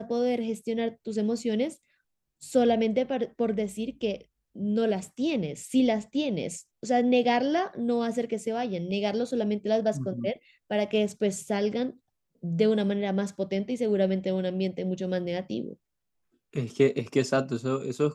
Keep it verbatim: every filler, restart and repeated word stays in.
poder gestionar tus emociones solamente por, por decir que no las tienes, sí las tienes. O sea, negarla no va a hacer que se vayan, negarlo solamente las va a esconder uh-huh. para que después salgan de una manera más potente y seguramente en un ambiente mucho más negativo. Es que, es que exacto, eso, eso es